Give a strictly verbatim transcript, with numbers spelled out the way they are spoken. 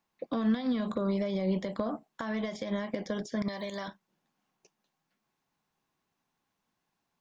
Honainoko bidaia egiteko aberatsenak etortzen garela.